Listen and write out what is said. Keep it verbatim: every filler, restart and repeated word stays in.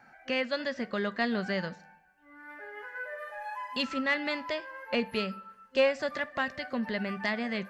que es donde se colocan los dedos. Y finalmente, el pie, que es otra parte complementaria del